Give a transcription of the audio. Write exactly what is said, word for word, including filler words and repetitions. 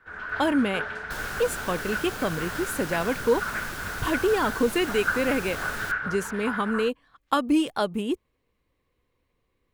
اور میں اس ہوٹل کے کمرے کی سجاوٹ کو پھٹی آنکھوں سے دیکھتے رہ گئے جس میں ہم نے ابھی ابھی